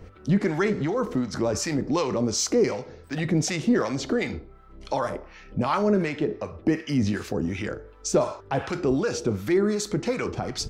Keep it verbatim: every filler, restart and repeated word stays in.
You can rate your food's glycemic load on the scale that you can see here on the screen. All right, now I want to make it a bit easier for you here. So I put the list of various potato types